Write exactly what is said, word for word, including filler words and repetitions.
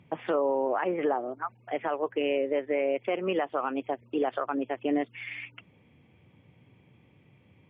caso aislado, ¿no? Es algo que desde CERMI las organiza- y las organizaciones